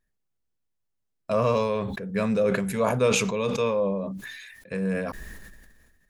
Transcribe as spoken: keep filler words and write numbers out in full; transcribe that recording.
اه كانت جامدة أوي، كان في واحدة شوكولاتة آه،